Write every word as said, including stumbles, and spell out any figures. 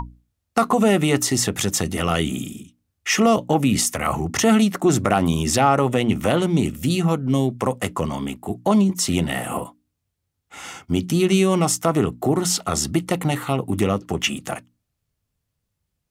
Takové věci se přece dělají. Šlo o výstrahu, přehlídku zbraní, zároveň velmi výhodnou pro ekonomiku, o nic jiného. Mitilio nastavil kurz a zbytek nechal udělat počítač.